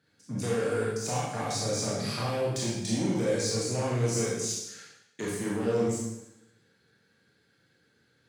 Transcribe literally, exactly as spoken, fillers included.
their thought process on how to do this, as long as it's, if you're rolling